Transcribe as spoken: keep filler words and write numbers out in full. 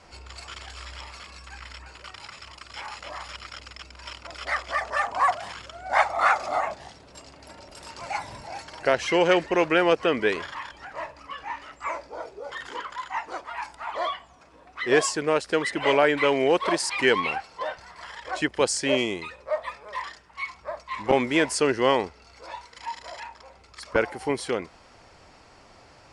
Cachorro é um problema também. Esse nós temos que bolar ainda um outro esquema. Tipo assim, bombinha de São João. Espero que funcione.